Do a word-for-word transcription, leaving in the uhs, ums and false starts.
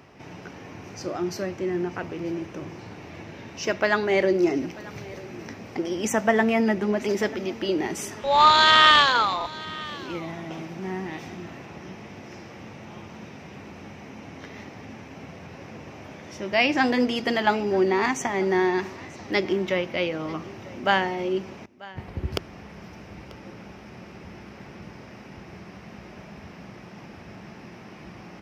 So, ang swerte na nakabili nito. Siya palang meron yan. Ang iisa pa lang yan na dumating sa Pilipinas. Wow! Yan na. So, guys, hanggang dito na lang muna. Sana nag-enjoy kayo. Bye!